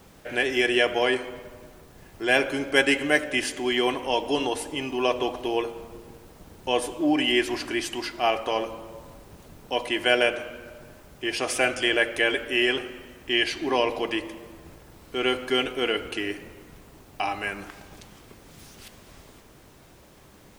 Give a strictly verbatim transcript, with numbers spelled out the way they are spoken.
Ne érje baj, lelkünk pedig megtisztuljon a gonosz indulatoktól az Úr Jézus Krisztus által, aki veled és a Szentlélekkel él és uralkodik örökkön örökké. Ámen.